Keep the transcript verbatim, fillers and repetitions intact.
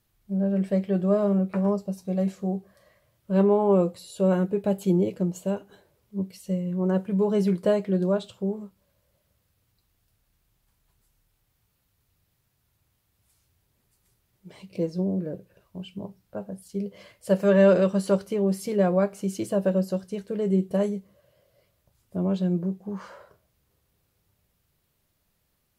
Là, je le fais avec le doigt en l'occurrence parce que là, il faut vraiment euh, que ce soit un peu patiné comme ça. Donc, c'est, on a un plus beau résultat avec le doigt, je trouve. Avec les ongles, franchement, c'est pas facile. Ça ferait ressortir aussi la wax ici, ça fait ressortir tous les détails. Enfin, moi, j'aime beaucoup.